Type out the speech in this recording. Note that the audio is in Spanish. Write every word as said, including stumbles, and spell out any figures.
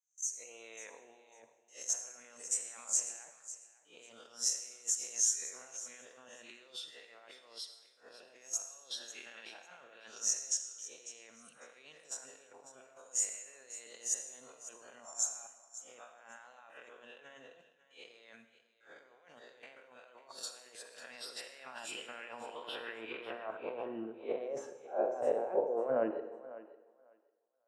eh, hubo esa reunión que se llama C E D A C, y entonces es una reunión con delegados de varios estados latinoamericanos, ¿verdad? Entonces eh, es bien interesante cómo la sede de ese evento, algo que no pasa eh, para nada frecuentemente, eh, pero bueno, te quería preguntar cómo se suele discutir esos temas y que nos hablé un poco sobre qué es, bueno, el